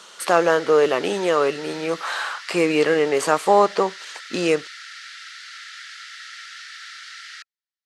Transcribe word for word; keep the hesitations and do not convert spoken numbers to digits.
Está hablando de la niña o del niño que vieron en esa foto y